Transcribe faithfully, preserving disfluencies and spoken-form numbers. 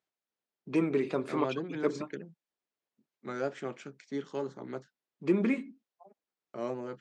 ديمبلي كان في ما هو ماتشات ديمبلي نفس كتيرة. الكلام، ما لعبش ماتشات كتير خالص عامةً. ديمبلي؟ آه ما لعبش.